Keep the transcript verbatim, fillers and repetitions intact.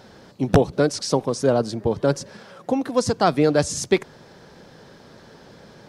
importantes, que são considerados importantes. Como que você está vendo essa expectativa?